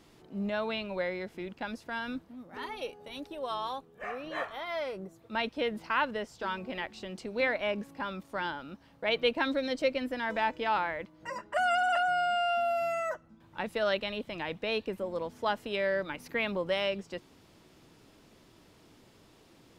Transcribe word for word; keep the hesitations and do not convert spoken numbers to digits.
Knowing where your food comes from. All right, thank you all. Three eggs. My kids have this strong connection to where eggs come from, right? They come from the chickens in our backyard. I feel like anything I bake is a little fluffier. My scrambled eggs just